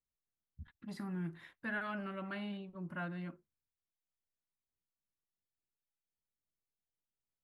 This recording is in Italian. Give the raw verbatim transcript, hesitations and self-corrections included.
pure secondo me, però non l'ho mai comprato io.